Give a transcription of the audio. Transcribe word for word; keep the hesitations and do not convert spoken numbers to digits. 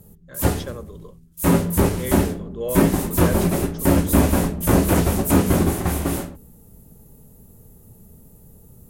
Yani İç Anadolu, Güneydoğu, Doğu Anadolu gerçekten çok güzel.